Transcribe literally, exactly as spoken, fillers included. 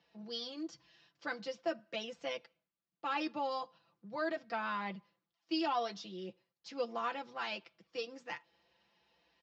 weaned from just the basic Bible, Word of God, theology, to a lot of like things that